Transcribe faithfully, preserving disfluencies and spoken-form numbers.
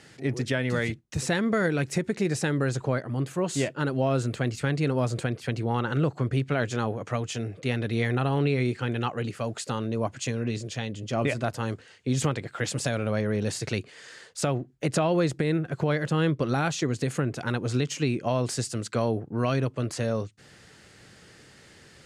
into January. December, like typically December is a quieter month for us, yeah. and it was in twenty twenty and it was in twenty twenty-one. And look, when people are, you know, approaching the end of the year, not only are you kind of not really focused on new opportunities and changing jobs yeah. at that time, you just want to get Christmas out of the way realistically. So it's always been a quieter time, but last year was different, and it was literally all systems go right up until